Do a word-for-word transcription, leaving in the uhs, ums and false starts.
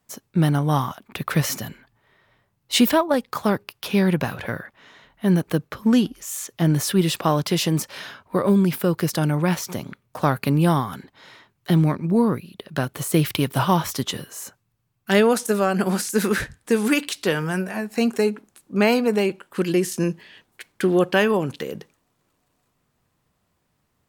meant a lot to Kristen. She felt like Clark cared about her, and that the police and the Swedish politicians were only focused on arresting Clark and Jan, and weren't worried about the safety of the hostages. I was the one who was the, the victim, and I think they maybe they could listen to what I wanted.